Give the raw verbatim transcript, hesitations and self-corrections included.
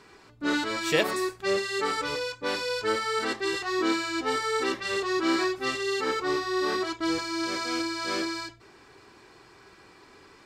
Shift.